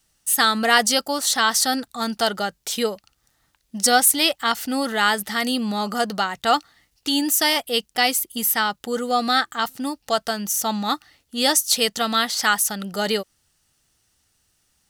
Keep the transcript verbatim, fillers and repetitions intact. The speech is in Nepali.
साम्राज्यको शासनअन्तर्गत थियो, जसले आफ्नो राजधानी मगधबाट तिन सय एक्काइस इसापूर्वमा आफ्नो पतनसम्म यस क्षेत्रमा शासन गऱ्यो।